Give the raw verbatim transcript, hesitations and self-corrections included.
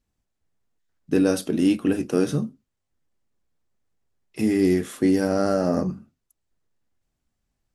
de las películas y todo eso. Eh, fui a,